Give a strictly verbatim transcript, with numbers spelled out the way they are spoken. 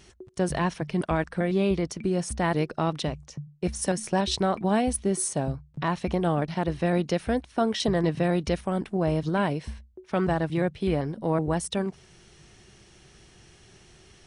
Does African art created to be a static object? If so slash not, why is this so? African art had a very different function and a very different way of life from that of European or Western.